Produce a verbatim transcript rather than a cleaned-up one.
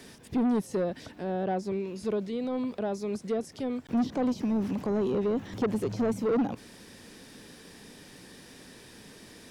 w piwnicy razem z rodziną, razem z dzieckiem. Mieszkaliśmy w Mykolajewie, kiedy zaczęła się wojna.